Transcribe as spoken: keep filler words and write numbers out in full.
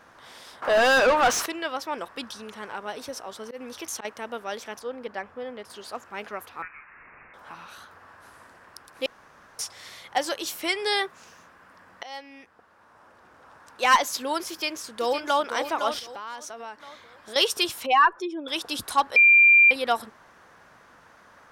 äh, irgendwas finde, was man noch bedienen kann, aber ich es aus Versehen nicht gezeigt habe, weil ich gerade so einen Gedanken bin und jetzt Lust auf Minecraft habe. Ach. Nee. Also ich finde, ähm, ja, es lohnt sich, den zu downloaden, einfach aus Spaß, aber richtig fertig und richtig top ist jedoch